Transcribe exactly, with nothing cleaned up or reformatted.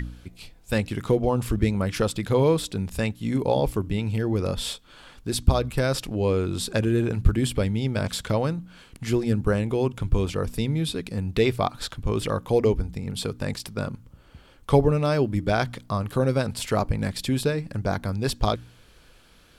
Thank you to Coborn for being my trusty co-host, and thank you all for being here with us. This podcast was edited and produced by me, Max Cohen. Julian Brandgold composed our theme music, and Dave Fox composed our cold open theme, so thanks to them. Coborn and I will be back on Current Events dropping next Tuesday, and back on this podcast.